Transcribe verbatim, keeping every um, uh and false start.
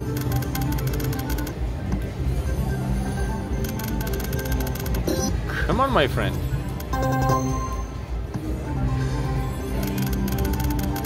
Come on, my friend.